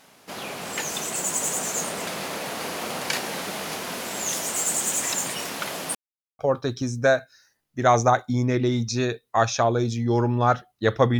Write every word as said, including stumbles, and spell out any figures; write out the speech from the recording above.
Portekiz'de biraz daha iğneleyici, aşağılayıcı yorumlar yapabiliyor.